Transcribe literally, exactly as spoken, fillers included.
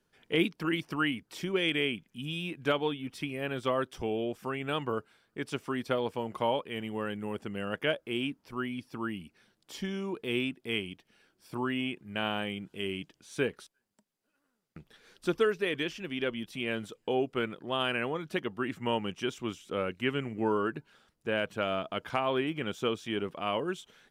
eight three three, two eight eight, E W T N is our toll-free number. It's a free telephone call anywhere in North America, eight three three, two eight eight, three nine eight six. It's a Thursday edition of E W T N's Open Line, and I want to take a brief moment. Just was uh, given word that uh, a colleague and associate of ours